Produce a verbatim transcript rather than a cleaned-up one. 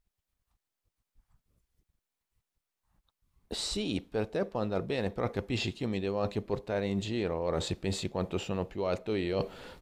Sì, per te può andare bene, però capisci che io mi devo anche portare in giro. Ora, se pensi quanto sono più alto io,